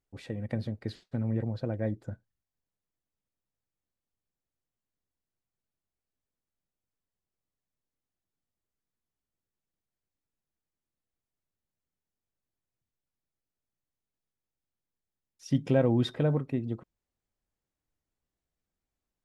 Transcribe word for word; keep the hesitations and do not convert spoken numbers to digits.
Uy, hay una canción que suena muy hermosa la gaita. Sí, claro, búscala porque yo